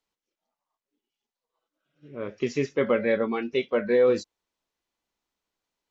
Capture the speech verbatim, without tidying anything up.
किस चीज पे पढ़ रहे हो, रोमांटिक पढ़ रहे हो?